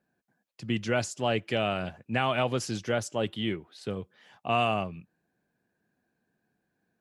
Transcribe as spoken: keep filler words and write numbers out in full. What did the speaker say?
to be dressed like uh, now Elvis is dressed like you. So um,